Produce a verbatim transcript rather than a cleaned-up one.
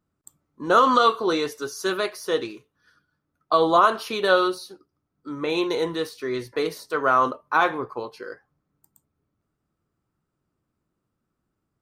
Known locally as the Civic City, Olanchito's main industry is based around agriculture.